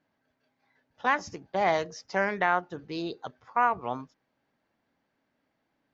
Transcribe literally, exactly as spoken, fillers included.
Plastic bags turned out to be a problem.